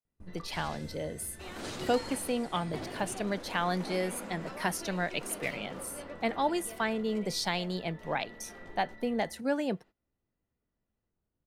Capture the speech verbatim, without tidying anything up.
The challenges, focusing on the customer challenges and the customer experience, and always finding the shiny and bright, that thing that's really important.